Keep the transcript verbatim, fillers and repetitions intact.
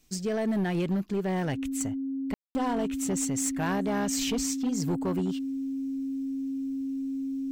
rozdělen na jednotlivé lekce. Každá lekce se skládá z šesti zvukových